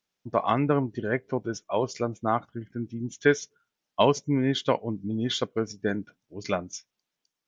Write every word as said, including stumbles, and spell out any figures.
Unter anderem Direktor des Auslandsnachrichtendienstes, Außenminister und Ministerpräsident Russlands.